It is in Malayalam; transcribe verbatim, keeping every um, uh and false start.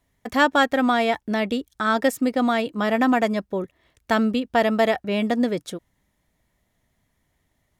കഥാപാത്രമായ നടി ആകസ്മികമായി മരണമടഞ്ഞപ്പോൾ തമ്പി പരമ്പര വേണ്ടെന്നു വെച്ചു